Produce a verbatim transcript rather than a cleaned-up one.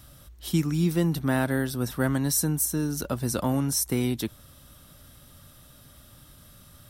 He leavened matters with reminiscences of his own stage experience.